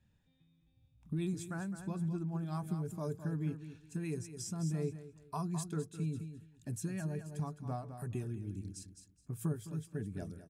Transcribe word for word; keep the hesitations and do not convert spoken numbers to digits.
Greetings, friends. Welcome to the Morning Offering with Father Kirby. Today is Sunday, August thirteenth, and today I'd like to talk about our daily readings. But first, let's pray together.